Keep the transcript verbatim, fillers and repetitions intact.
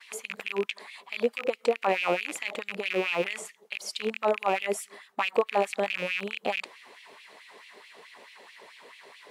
These include Helicobacter pylori, cytomegalovirus, Epstein-Barr virus, Mycoplasma pneumoniae, and